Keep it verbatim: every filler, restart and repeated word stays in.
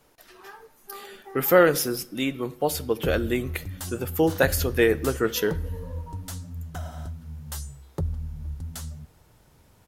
References lead when possible to a link to the full text of the literature.